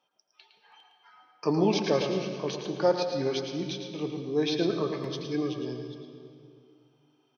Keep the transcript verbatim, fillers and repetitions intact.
En molts casos, els tocats i vestits reprodueixen el que els client esmenta.